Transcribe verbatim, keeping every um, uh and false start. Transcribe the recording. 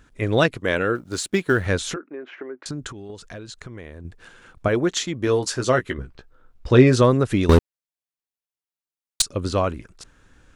In like manner, the speaker has certain instruments and tools at his command by which he builds his argument, plays on the feelings of his audience,